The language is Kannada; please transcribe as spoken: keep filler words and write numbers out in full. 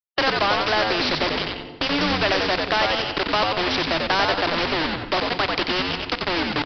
ಬಾಂಗ್ಲಾದೇಶದಲ್ಲಿ ಹಿಂದೂಗಳ ಸರ್ಕಾರಿ ಕೃಪಾಪೋಷಿತ ತಾರತಮ್ಯವು ಬಹುಮಟ್ಟಿಗೆ ಕಿತ್ತುಹೋಯಿತು.